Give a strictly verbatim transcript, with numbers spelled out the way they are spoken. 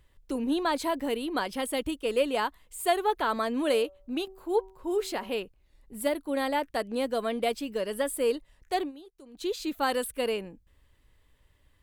तुम्ही माझ्या घरी माझ्यासाठी केलेल्या सर्व कामांमुळे मी खूप खुश आहे. जर कुणाला तज्ज्ञ गवंड्याची गरज असेल तर मी तुमची शिफारस करेन.